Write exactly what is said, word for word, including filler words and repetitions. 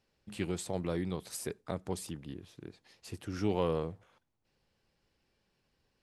qui ressemble à une autre. C'est impossible. C'est c'est toujours... euh,